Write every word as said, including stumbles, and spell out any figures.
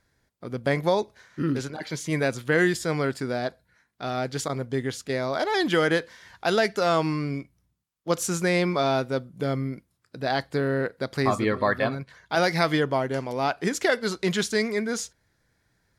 of the bank vault. Mm. There's an action scene that's very similar to that, uh, just on a bigger scale, and I enjoyed it. I liked um, what's his name? Uh, the the the actor that plays Javier Bardem. Villain. I like Javier Bardem a lot. His character's interesting in this.